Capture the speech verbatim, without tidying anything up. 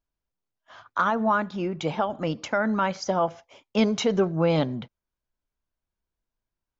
I want you to help me turn myself into the wind.